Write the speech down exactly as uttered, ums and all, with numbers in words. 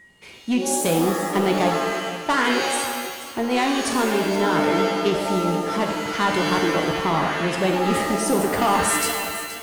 You'd sing and they'd go, thanks. And the only time you'd know if you had, had or hadn't got the part was when you saw the cast